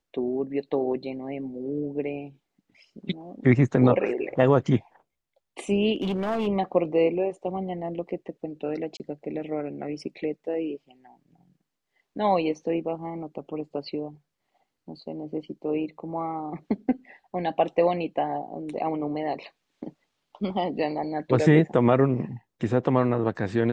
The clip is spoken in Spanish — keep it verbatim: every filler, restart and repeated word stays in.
turbio, todo lleno de mugre. No, ¿Qué dijiste? No, horrible. ¿qué hago aquí? Sí, y no, y me acordé de lo de esta mañana, lo que te cuento de la chica que le robaron la bicicleta y dije, no, no, no, hoy estoy baja de nota por esta ciudad. No sé, necesito ir como a, a una parte bonita, donde- a un humedal, allá en la Pues sí, naturaleza. tomar un, quizá tomar unas vacaciones